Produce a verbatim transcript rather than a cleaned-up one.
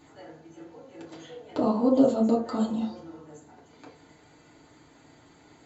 погода в абакане